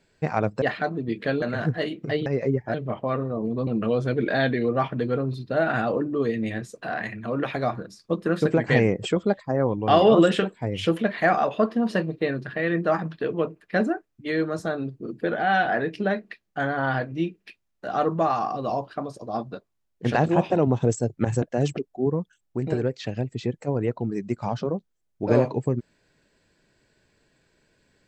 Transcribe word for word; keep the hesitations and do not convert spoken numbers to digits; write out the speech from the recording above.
على بتاع. اي حد بيتكلم انا اي اي اي اي حاجه. في حوار رمضان ان هو ساب الاهلي وراح لبيراميدز ده، هقول له يعني هس... يعني هقول له حاجه واحده بس، حط شوف نفسك لك مكانه. حياه، شوف لك حياه اه والله، اه والله، شوف شوف لك حياه. شوف لك حياه، او حط نفسك مكانه. تخيل انت واحد بتقبض كذا، جه مثلا فرقه قالت لك انا هديك اربع اضعاف خمس اضعاف ده، مش انت عارف حتى هتروح؟ لو ما حسبت ما حسبتهاش بالكوره، وانت مم. دلوقتي شغال في شركه وليكن بتديك عشرة، وجالك اه اوفر